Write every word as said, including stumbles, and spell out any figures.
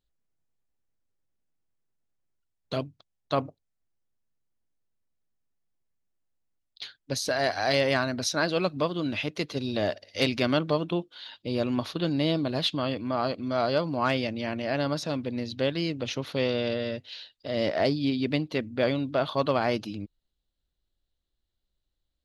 طب طب بس آه، آه، يعني بس انا عايز اقول لك برضو ان حته ال- الجمال برضو هي المفروض ان هي ملهاش معي- معي- معيار معين. يعني انا مثلا بالنسبه لي بشوف آه، آه، اي بنت بعيون بقى خضر عادي.